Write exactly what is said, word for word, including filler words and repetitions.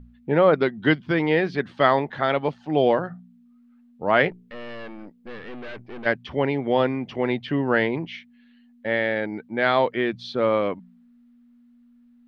You know, the good thing is it found kind of a floor, right? And in that in that twenty-one, twenty-two range, and now it's uh,